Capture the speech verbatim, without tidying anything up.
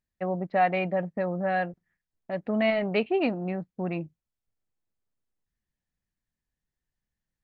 वो बेचारे इधर से उधर। तूने देखी न्यूज़ पूरी?